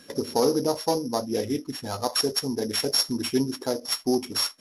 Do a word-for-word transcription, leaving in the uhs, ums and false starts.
Gefolge davon war die erhebliche Herabsetzung der geschätzten Geschwindigkeit des Bootes.